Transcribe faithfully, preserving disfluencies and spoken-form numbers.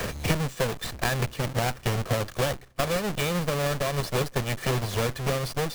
hidden folks, and the cute math game called Greg. Are there any games that weren't on this list that you feel deserve to be on this list?